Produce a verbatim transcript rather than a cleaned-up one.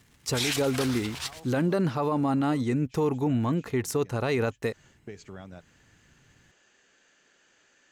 ಚಳಿಗಾಲದಲ್ಲಿ ಲಂಡನ್ ಹವಾಮಾನ ಎಂಥೋರ್ಗೂ ಮಂಕ್ ಹಿಡ್ಸೋ ಥರ ಇರತ್ತೆ.